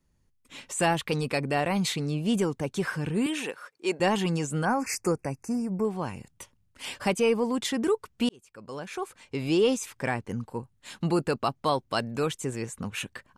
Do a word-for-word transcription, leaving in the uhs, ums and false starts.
Сашка никогда раньше не видел таких рыжих и даже не знал, что такие бывают. Хотя его лучший друг Петька Балашов весь в крапинку, будто попал под дождь из веснушек,